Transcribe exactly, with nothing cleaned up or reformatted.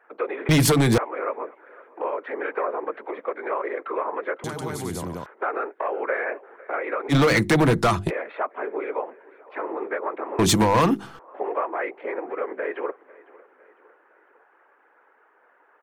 어떤 일이 있었는지 한번 여러분 뭐 재미를 떠나서 한번 듣고 싶거든요. 예, 그거 한번 제가 통보해보겠습니다. 나는 아, 올해 아, 이런 일로 액땜을 했다. 예, 샵팔구일공 장문 백 원 단문 오십 원 콩과 마이케이는 무료입니다. 이쪽으로